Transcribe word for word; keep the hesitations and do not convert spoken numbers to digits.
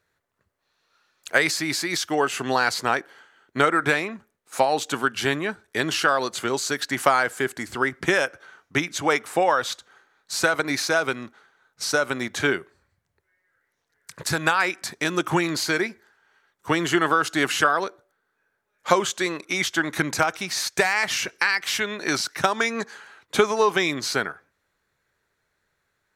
A C C scores from last night. Notre Dame falls to Virginia in Charlottesville, sixty-five fifty-three. Pitt beats Wake Forest, seventy-seven seventy-two. Tonight in the Queen City, Queen's University of Charlotte hosting Eastern Kentucky. Stash action is coming to the Levine Center.